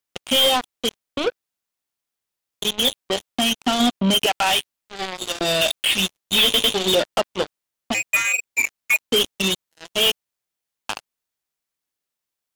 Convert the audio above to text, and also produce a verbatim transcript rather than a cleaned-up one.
K R T deux, limite de cinquante mégabytes pour le fichier pour le upload. C'est une